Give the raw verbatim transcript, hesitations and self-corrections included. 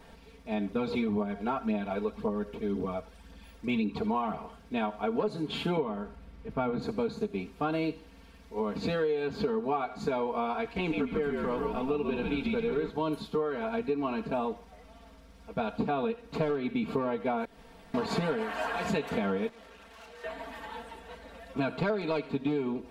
And those of you who I have not met, I look forward to uh, meeting tomorrow. Now, I wasn't sure if I was supposed to be funny or serious or what, so uh, I came prepared for a, a little bit of each, but there is one story I did want to tell about tell Terry before I got more serious. I said Terry. Now, Terry liked to do